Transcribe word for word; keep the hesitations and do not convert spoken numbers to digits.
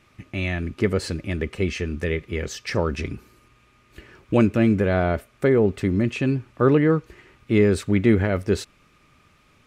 and give us an indication that it is charging. One thing that I failed to mention earlier is we do have this